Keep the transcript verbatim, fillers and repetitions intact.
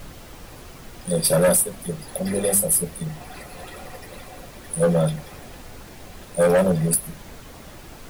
네, 샤나 세팅, combination setting. Normal. I want to use it.